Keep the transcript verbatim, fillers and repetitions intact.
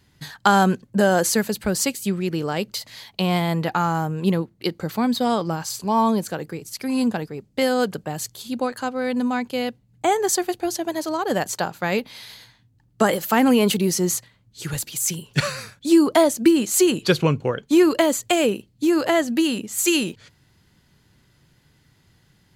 Um, the Surface Pro six you really liked, and um, you know it performs well, it lasts long, it's got a great screen, got a great build, the best keyboard cover in the market, and the Surface Pro seven has a lot of that stuff, right? But it finally introduces U S B C. U S B C. Just one port. U S A. U S B C.